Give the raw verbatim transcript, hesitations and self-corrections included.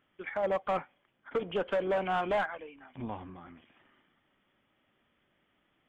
الحلقة حجة لنا لا علينا. اللهم آمين.